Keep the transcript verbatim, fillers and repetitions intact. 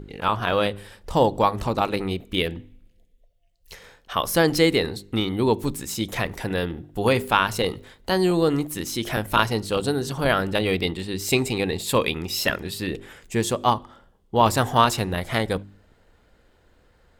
然后还会透光透到另一边。好，虽然这一点你如果不仔细看可能不会发现，但是如果你仔细看发现之后，真的是会让人家有一点就是心情有点受影响，就是觉得说哦，我好像花钱来看一个